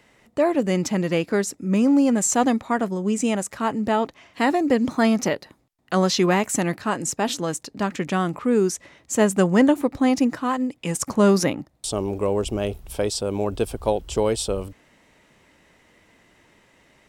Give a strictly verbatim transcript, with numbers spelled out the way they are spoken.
A third of the intended acres, mainly in the southern part of Louisiana's Cotton Belt, haven't been planted. L S U Ag Center cotton specialist Doctor John Cruz says the window for planting cotton is closing. Some growers may face a more difficult choice of